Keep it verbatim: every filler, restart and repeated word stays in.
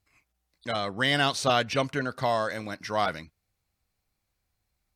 uh, ran outside, jumped in her car, and went driving.